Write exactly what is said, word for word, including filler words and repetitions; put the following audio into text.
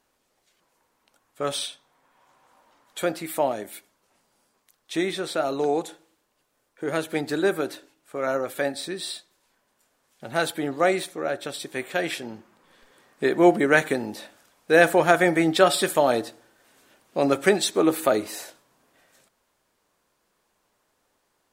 Verse twenty-five. Jesus our Lord, who has been delivered for our offences and has been raised for our justification, it will be reckoned. Therefore, having been justified on the principle of faith,